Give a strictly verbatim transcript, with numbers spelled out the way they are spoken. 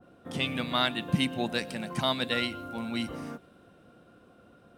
kingdom-minded people that can accommodate when we